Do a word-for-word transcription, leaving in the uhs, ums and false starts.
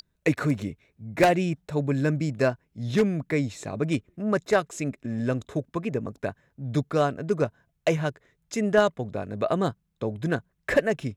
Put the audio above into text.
ꯑꯩꯈꯣꯏꯒꯤ ꯒꯥꯔꯤ ꯊꯧꯕ ꯂꯝꯕꯤꯗ ꯌꯨꯝ-ꯀꯩ ꯁꯥꯕꯒꯤ ꯃꯆꯥꯛꯁꯤꯡ ꯂꯪꯊꯣꯛꯄꯒꯤꯗꯃꯛꯇ ꯗꯨꯀꯥꯟ ꯑꯗꯨꯒ ꯑꯩꯍꯥꯛ ꯆꯤꯟꯗꯥ-ꯄꯥꯎꯗꯥꯅꯕ ꯑꯃ ꯇꯧꯗꯨꯅ ꯈꯠꯅꯈꯤ ꯫